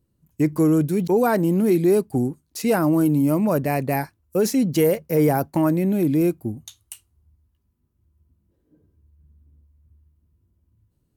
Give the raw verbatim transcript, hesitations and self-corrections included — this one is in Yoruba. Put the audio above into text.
Ìkòròdú ó wà nínú ìlú Èkó tí àwọn ènìyàn mọ̀ dáadáa, ó sì jẹ́ ẹ̀yà kan nínú ìlú Èkó.